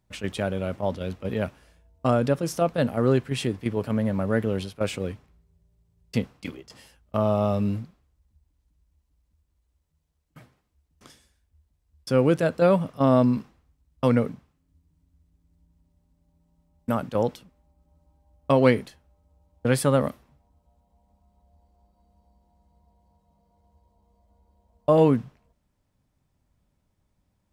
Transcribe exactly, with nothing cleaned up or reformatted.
actually chatted, I apologize. But yeah, uh, definitely stop in. I really appreciate the people coming in, my regulars especially. Do it. Um, so with that though, um, oh no, not Dolt. Oh wait, did I sell that wrong? Oh,